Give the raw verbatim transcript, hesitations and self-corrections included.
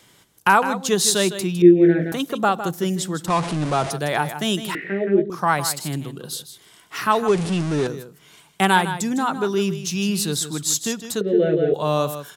I would just say to you, when I think about the things we're talking about today, I think, how would Christ handle this? How would he live? And I do not believe Jesus would stoop to the level of